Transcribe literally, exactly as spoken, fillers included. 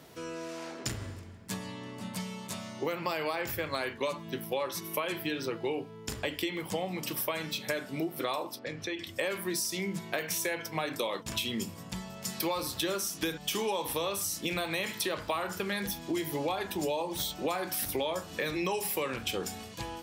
When my wife and I got divorced five years ago, I came home to find she had moved out and taken everything except my dog, Jimmy. It was just the two of us in an empty apartment with white walls, white floor and no furniture.